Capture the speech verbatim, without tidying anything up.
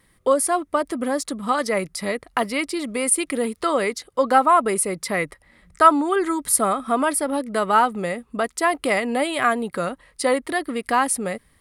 ओसब पथभ्रष्ट भऽ जाइत छथि आ जे चीज बेसिक रहितो अछि ओ गँवा बैसैत छथि तँ मूल रूपसँ हमरसभक दबावमे बच्चाकेँ नहि आनि कऽ चरित्रक विकासमे